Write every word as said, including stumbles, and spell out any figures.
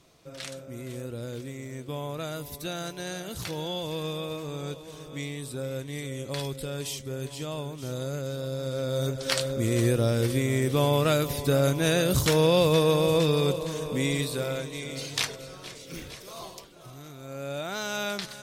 میروی با رفتن خود میزنی آتش به جانم، میروی با رفتن خود میزنی